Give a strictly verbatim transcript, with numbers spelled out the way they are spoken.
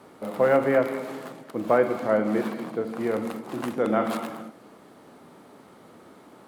Feuerwehr und beide teilen mit, dass wir in dieser Nacht